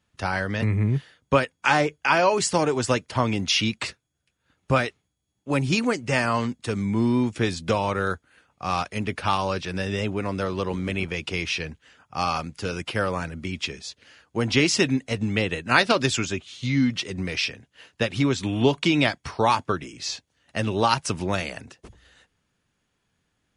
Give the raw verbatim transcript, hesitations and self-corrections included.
retirement. Mm-hmm. But I, I always thought it was like tongue in cheek. But when he went down to move his daughter uh, into college, and then they went on their little mini vacation um, to the Carolina beaches, when Jason admitted, and I thought this was a huge admission, that he was looking at properties and lots of land.